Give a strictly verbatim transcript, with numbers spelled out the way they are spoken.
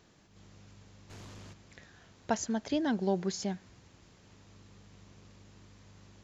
посмотри на глобусе